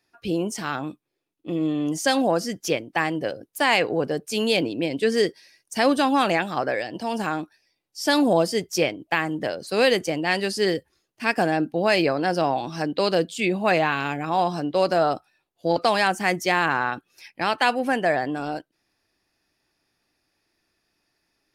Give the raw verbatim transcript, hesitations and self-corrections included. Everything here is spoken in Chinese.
平常嗯生活是简单的，在我的经验里面，就是财务状况良好的人通常生活是简单的。所谓的简单就是他可能不会有那种很多的聚会啊，然后很多的活动要参加啊，然后大部分的人呢